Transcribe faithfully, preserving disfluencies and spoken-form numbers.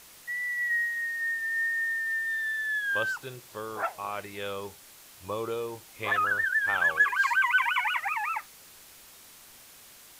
Bustin' Fur Audio Moto Hammer Howls.